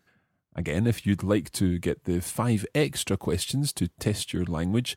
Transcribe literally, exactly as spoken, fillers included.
Again, if you'd like to get the five extra questions to test your language,